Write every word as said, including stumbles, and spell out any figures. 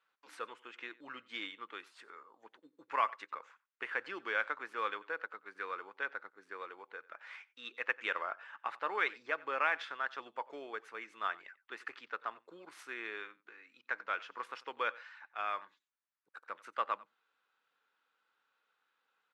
ну, с точки у людей, ну, то есть вот у, у практиков. Приходил бы, а как вы сделали вот это, как вы сделали вот это, как вы сделали вот это. И это первое. А второе, я бы раньше начал упаковывать свои знания. То есть какие-то там курсы и так дальше. Просто чтобы, э, как там цитата...